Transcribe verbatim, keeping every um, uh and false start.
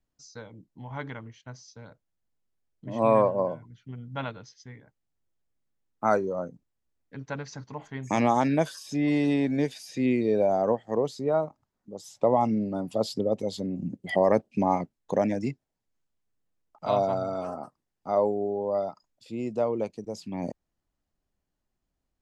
ناس مهاجرة، مش ناس اه مش من ال... اه مش من البلد أساسية. ايوه ايوه. أنت نفسك تروح فين طيب؟ انا عن نفسي نفسي اروح روسيا، بس طبعا ما ينفعش دلوقتي عشان الحوارات مع اوكرانيا دي. اه فاهم. آه او في دولة كده اسمها